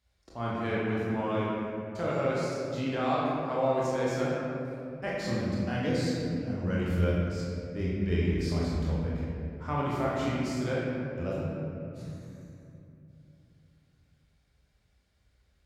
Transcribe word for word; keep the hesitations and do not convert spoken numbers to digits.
I'm here with my co-host G-Dog. How are we today, sir? Excellent, Angus. I'm ready for this big, big, exciting topic. How many fact sheets today? Eleven.